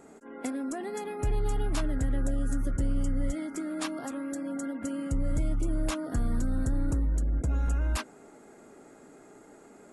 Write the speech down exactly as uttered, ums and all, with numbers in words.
And I'm running out of, running out of, running out of reasons to be with you. I don't really wanna be with you.